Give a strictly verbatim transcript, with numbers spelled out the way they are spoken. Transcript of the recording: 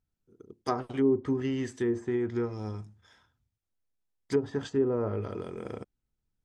parler aux touristes et essayer de leur, euh, de leur chercher la, la, la, la-